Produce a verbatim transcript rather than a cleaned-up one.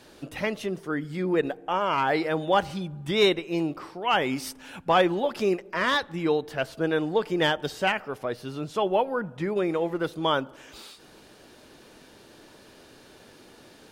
intention for you and I and what he did in Christ by looking at the Old Testament and looking at the sacrifices. And so what we're doing over this month